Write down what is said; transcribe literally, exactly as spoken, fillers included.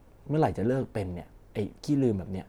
เมื่อไหร่จะเลิกเป็นเนี่ยไอ้ขี้ลืมแบบเนี้ย